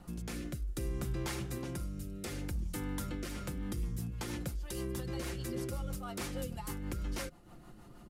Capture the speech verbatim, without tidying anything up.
But they've been disqualified for doing that.